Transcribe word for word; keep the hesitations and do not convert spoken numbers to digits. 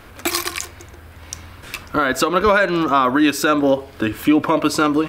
All right, so I'm gonna go ahead and uh, reassemble the fuel pump assembly.